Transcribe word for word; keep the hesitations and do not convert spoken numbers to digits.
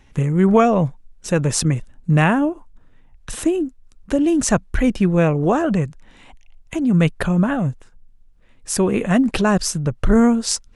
"Very well," said the smith. "Now, I think the links are pretty well welded, and you may come out." So he unclasped the pearls